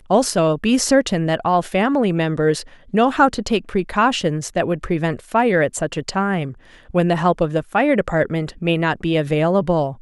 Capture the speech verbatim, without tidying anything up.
Also, be certain that all family members know how to take precautions that would prevent fire at such a time, when the help of the fire department may not be available.